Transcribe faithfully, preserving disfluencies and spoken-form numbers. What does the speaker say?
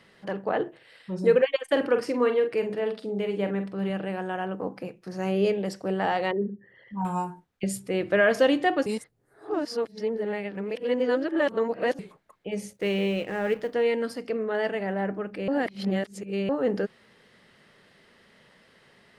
tal cual. Pues Yo sí. creo que hasta el próximo año que entre al kinder ya me podría regalar algo que, pues, ahí en la escuela hagan. Ajá. Este, pero hasta ahorita, pues, este, ahorita todavía no sé qué me va a regalar porque entonces